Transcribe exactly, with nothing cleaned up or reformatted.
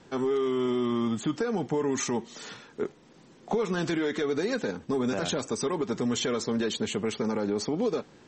Цю тему порушу. Кожне інтерв'ю, яке ви даєте, ну ви не так. так часто це робите, тому ще раз вам вдячний, що прийшли на Радіо Свобода,